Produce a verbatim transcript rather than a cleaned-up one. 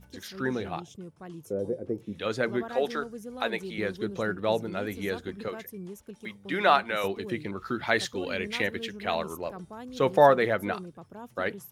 It's extremely hot. So I, th I think he does have good culture. I think he has good player development. I think he has good coaching. We do not know if he can recruit high school at a championship caliber level. So far, they have not, right?